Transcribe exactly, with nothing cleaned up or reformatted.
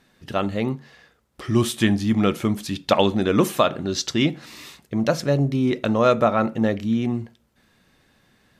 dranhängen, plus den siebenhundertfünfzigtausend in der Luftfahrtindustrie. Eben das werden die erneuerbaren Energien